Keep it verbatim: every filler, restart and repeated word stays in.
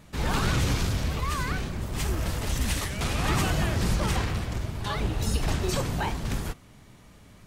촉발.